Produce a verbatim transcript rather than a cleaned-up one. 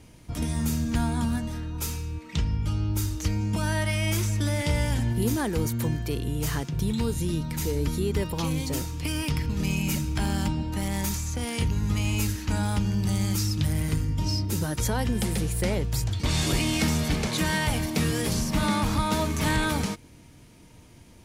GEMAlos punkt de hat die Musik für jede Branche. Überzeugen Sie sich selbst.